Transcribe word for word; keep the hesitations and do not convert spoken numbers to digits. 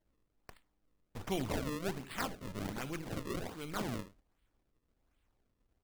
Of course, if we wouldn't have the brain, I wouldn't have the moment.